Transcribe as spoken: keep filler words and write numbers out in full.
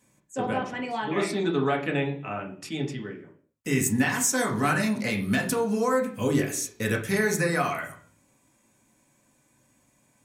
It's all about money laundering. We're listening to The Reckoning on T N T Radio. Is NASA running a mental ward? Oh yes, it appears they are.